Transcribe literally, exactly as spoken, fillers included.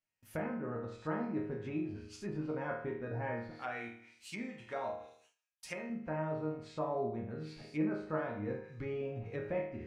founder of Australia for Jesus. This is an outfit that has a huge goal: ten thousand soul winners in Australia being effective.